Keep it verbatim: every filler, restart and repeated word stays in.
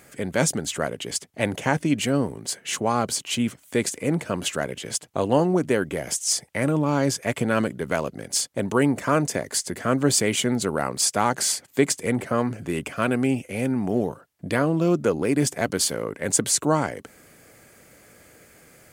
investment strategist, and Kathy Jones, Schwab's chief fixed income strategist, along with their guests, analyze economic developments and bring context to conversations around stocks, fixed income, the economy, and more. Download the latest episode and subscribe.